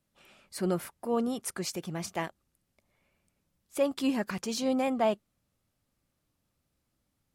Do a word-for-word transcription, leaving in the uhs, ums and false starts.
その復興に尽くしてきました。せんきゅうひゃくはちじゅうねんだい